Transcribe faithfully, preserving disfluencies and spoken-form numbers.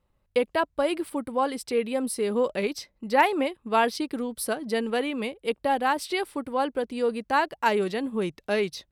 एकटा पैघ football stadium सेहो अछि जाहिमे वार्षिक रूपसँ जनवरीमे एकटा राष्ट्रीय फुटबॉल प्रतियोगिताक आयोजन होइत अछि।